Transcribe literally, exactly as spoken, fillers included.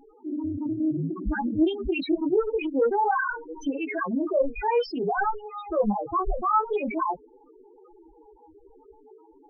你一起出优惠活动啊！体育场优惠开始了，购买八个八电卡。